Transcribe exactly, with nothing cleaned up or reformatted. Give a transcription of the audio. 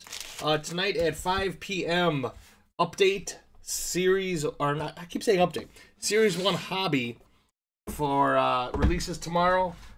Uh, tonight at five P M update series, or not, I keep saying update. Series one hobby for uh, releases tomorrow.